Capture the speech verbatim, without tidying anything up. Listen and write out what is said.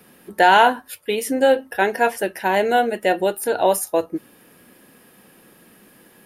Da sprießende, krankhafte Keime mit der Wurzel ausrotten.